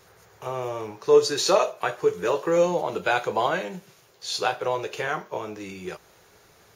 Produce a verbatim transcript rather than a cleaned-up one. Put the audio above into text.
Um, close this up. I put Velcro on the back of mine. Slap it on the cam on the